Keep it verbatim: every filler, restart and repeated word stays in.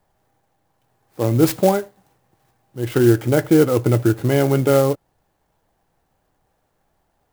From this point, make sure you're connected, open up your command window.